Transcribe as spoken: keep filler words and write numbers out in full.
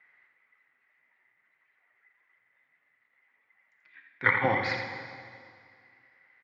The horse.